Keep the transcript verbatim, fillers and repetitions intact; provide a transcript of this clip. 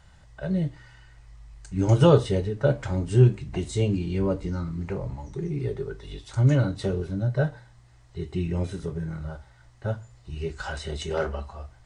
아니 용조 세대다 장주 대쟁이 예와디나 미도 먹고이 야되버지 참여는 제고서나다 이 용수 조변하나 다 이게 가셔지 알바고